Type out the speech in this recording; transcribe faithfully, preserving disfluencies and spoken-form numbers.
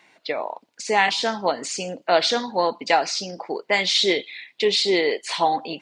就虽然生活很辛呃生活比较辛苦，但是就是从一